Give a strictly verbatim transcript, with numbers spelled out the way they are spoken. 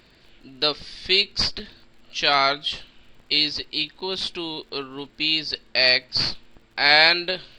The fixed charge is equals to rupees X and